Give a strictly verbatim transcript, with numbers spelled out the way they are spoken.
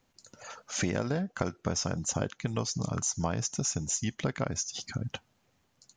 Fehrle galt bei seinen Zeitgenossen als Meister sensibler Geistigkeit.